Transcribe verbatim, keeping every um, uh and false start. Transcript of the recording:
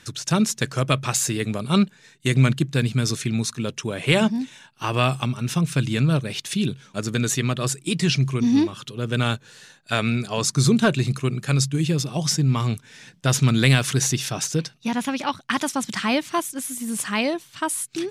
Substanz, der Körper passt sich irgendwann an, irgendwann gibt er nicht mehr so viel Muskulatur her, mhm. aber am Anfang verlieren wir recht viel. Also wenn das jemand aus ethischen Gründen mhm. macht oder wenn er ähm, aus gesundheitlichen Gründen, kann es durchaus auch Sinn machen, dass man längerfristig fastet. Ja, das habe ich auch. Hat das was mit Heilfasten? Ist es dieses Heilfasten?